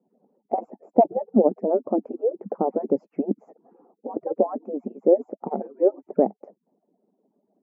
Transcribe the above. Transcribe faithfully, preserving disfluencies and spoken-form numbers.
As stagnant water continues to cover the streets, waterborne diseases are a real threat.